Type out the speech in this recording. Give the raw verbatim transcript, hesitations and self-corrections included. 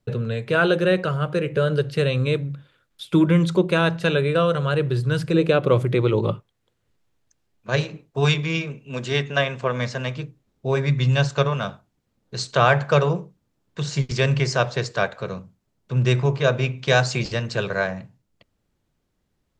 तुमने क्या लग रहा है कहाँ पे रिटर्न्स अच्छे रहेंगे, स्टूडेंट्स को क्या अच्छा लगेगा और हमारे बिजनेस के लिए क्या प्रॉफिटेबल होगा? भाई कोई भी, मुझे इतना इन्फॉर्मेशन है कि कोई भी बिजनेस करो ना, स्टार्ट करो तो सीजन के हिसाब से स्टार्ट करो। तुम देखो कि अभी क्या सीजन चल रहा है।